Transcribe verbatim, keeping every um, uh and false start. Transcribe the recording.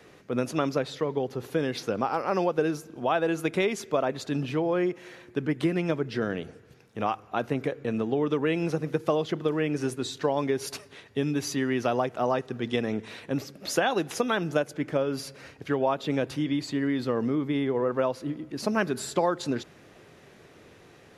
but then sometimes I struggle to finish them. I, I don't know what that is, why that is the case, but I just enjoy the beginning of a journey. You know, I, I think in the Lord of the Rings, I think the Fellowship of the Rings is the strongest in the series. I like I like the beginning. And sadly, sometimes that's because if you're watching a T V series or a movie or whatever else, you, sometimes it starts and there's